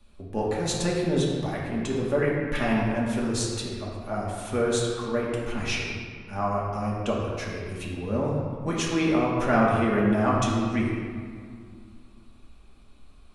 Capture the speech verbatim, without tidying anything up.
The book has taken us back into the very pang and felicity of our first great passion, our idolatry, if you will, which we are proud here and now to read.